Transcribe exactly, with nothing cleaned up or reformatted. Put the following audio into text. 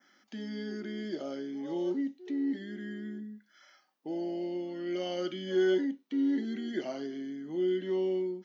diri ai oi diri o la di e diri ai oi yo